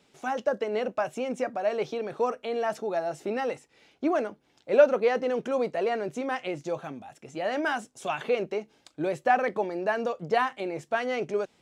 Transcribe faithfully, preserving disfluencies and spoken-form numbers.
Falta tener paciencia para elegir mejor en las jugadas finales. Y bueno, el otro que ya tiene un club italiano encima es Johan Vázquez. Y además, su agente lo está recomendando ya en España en clubes.